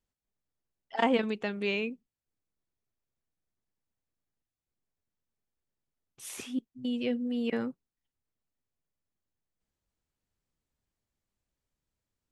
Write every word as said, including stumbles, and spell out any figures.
Ay, a mí también. Sí, Dios mío.